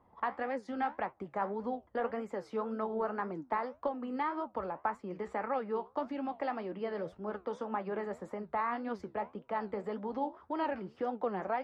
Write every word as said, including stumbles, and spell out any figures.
a través de una práctica vudú. La organización no gubernamental Combinado por la Paz y el Desarrollo confirmó que la mayoría de los muertos son mayores de sesenta años y practicantes del vudú, una religión con arraigo